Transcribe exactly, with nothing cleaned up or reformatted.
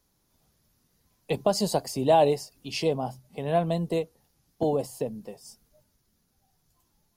Espacios axilares y yemas generalmente pubescentes.